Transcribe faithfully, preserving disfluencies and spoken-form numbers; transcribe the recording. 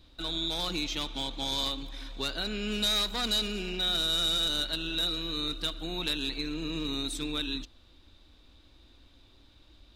الله شططا وأنا ظننا أن لن تقول الإنس والجن